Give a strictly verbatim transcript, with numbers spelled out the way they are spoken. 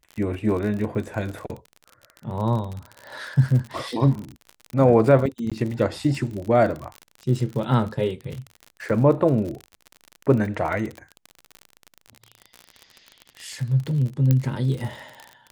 有有的人就会猜错。哦，我那我再问你一些比较稀奇古怪的吧。稀奇古怪啊，可以可以。什么动物不能眨眼？什么动物不能眨眼？